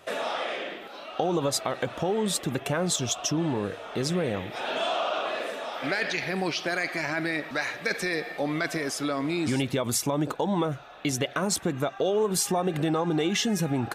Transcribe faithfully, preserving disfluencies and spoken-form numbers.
All of us are opposed to the cancer's tumor, Israel. Unity of Islamic Ummah is the aspect that all of Islamic denominations have in